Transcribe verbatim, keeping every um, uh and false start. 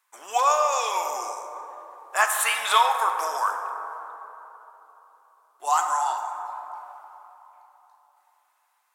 Whoa! That seems overboard. Well, I'm wrong.